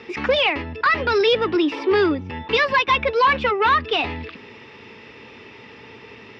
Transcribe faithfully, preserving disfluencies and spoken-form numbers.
It's clear, unbelievably smooth. Feels like I could launch a rocket.